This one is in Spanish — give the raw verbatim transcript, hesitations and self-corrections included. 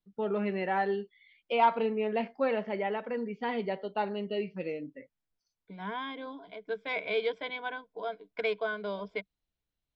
por lo general eh, aprendió en la escuela, o sea, ya el aprendizaje ya totalmente diferente. Claro, entonces ellos se animaron cuando, cuando se